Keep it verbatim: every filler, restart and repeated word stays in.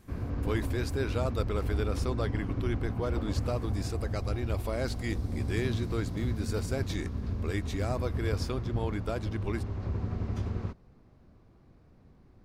Foi festejada pela Federação da Agricultura e Pecuária do Estado de Santa Catarina, FAESC, que desde dois mil e dezessete pleiteava a criação de uma unidade de polícia